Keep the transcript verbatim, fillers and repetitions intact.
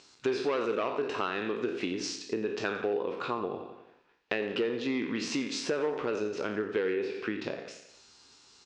This was about the time of the feast in the temple of Kamo, and Genji received several presents under various pretexts.